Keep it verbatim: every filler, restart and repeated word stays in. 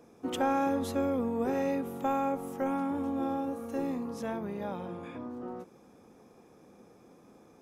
Drives her away far from all the things that we are.